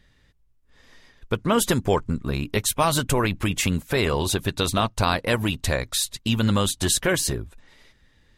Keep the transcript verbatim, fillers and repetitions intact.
But most importantly, expository preaching fails if it does not tie every text, even the most discursive,